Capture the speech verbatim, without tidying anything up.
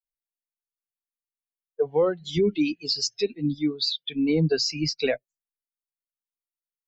The word Ute is still in use to name the sea's cliff.